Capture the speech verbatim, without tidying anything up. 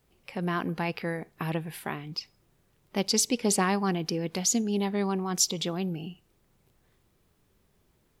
like a mountain biker out of a friend. That just because I want to do it doesn't mean everyone wants to join me.